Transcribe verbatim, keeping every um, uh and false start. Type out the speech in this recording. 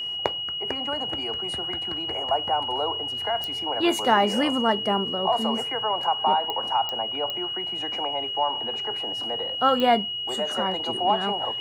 If you enjoyed the video, please feel free to leave a like down below and subscribe so you see whenever Yes, guys, leave a like down below, please. Also, if you're ever on top five or top ten idea, feel free to use your Trim Me Handy form in the description to submit it. Oh, yeah, subscribe to, you know.